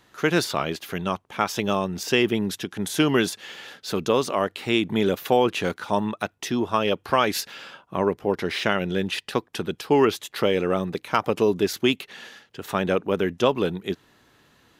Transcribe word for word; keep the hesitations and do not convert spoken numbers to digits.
criticised for not passing on savings to consumers. So does Arcade Míle Fáilte come at too high a price? Our reporter Sharon Lynch took to the tourist trail around the capital this week to find out whether Dublin is